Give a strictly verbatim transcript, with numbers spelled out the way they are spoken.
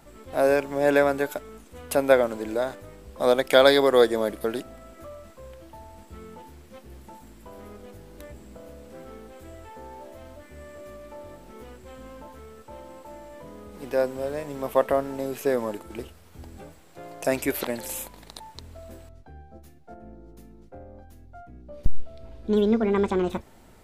ಅದರ ಮೇಲೆ ಬಂದರೆ ಚೆಂದ ಕಾಣೋದಿಲ್ಲ, ಅದನ್ನು ಕೆಳಗೆ ಬರುವ ಹಾಗೆ ಮಾಡಿಕೊಳ್ಳಿ. ಇದಾದಮೇಲೆ ನಿಮ್ಮ ಫೋಟೋವನ್ನು ನೀವು ಸೇವ್ ಮಾಡಿಕೊಳ್ಳಿ. Thank you friends. ನೀವು ಇನ್ನೂ ಕೂಡ ನಮ್ಮ ಚಾನಲ್